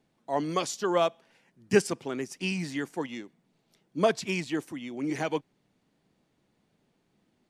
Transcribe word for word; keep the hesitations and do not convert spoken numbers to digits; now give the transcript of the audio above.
or muster up discipline. It's easier for you. Much easier for you when you have a